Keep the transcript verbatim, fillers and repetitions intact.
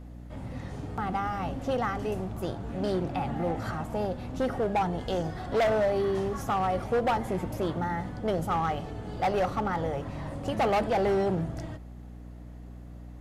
มาได้ที่ร้านลินจิบีนแอนด์บลูคาเฟ่ที่คูบอนนี่เองเลยซอยคูบอนสี่สิบสี่มาหนึ่งซอยแล้วเลี้ยวเข้ามาเลยที่จอดรถอย่าลืม